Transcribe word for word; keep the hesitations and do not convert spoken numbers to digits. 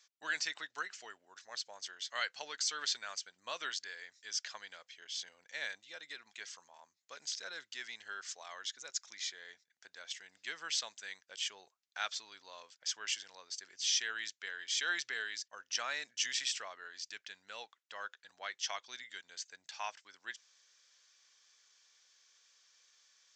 We're going to take a quick break for you, word from our sponsors. All right, public service announcement. Mother's Day is coming up here soon, and you got to get a gift for mom. But instead of giving her flowers, because that's cliche and pedestrian, give her something that she'll absolutely love. I swear she's going to love this, Dave. It's Sherry's Berries. Sherry's Berries are giant, juicy strawberries dipped in milk, dark, and white chocolatey goodness, then topped with rich...